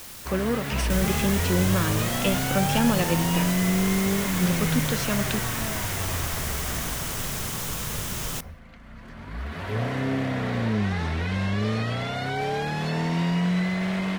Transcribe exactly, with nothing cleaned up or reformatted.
coloro che sono definiti umani e affrontiamo la verità. Dopotutto siamo tutti